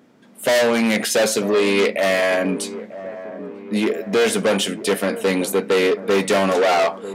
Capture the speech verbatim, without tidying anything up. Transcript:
following excessively, and there's a bunch of different things that they, they don't allow.